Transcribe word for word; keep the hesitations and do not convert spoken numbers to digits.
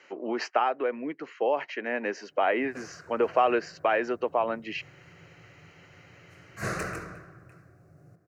O Estado é muito forte, né, nesses países. Quando eu falo esses países, eu estou falando de